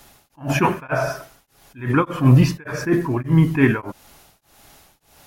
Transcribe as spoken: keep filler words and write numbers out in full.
En surface, les blocs sont dispersés pour limiter leur